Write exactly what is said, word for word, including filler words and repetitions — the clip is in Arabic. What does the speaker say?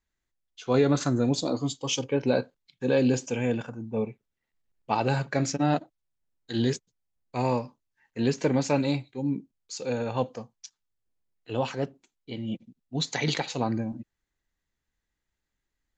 شويه مثلا زي موسم ألفين وستاشر كده، تلاقي تلاقي الليستر هي اللي خدت الدوري. بعدها بكام سنه الليست اه الليستر مثلا ايه تقوم س- آه، هابطه، اللي هو حاجات يعني مستحيل تحصل عندنا.